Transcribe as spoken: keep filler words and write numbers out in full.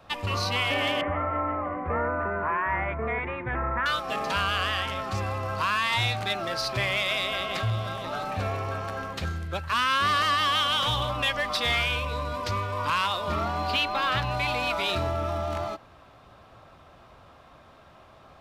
I can't even count the times I've been misled, but I'll never change. I'll keep on believing.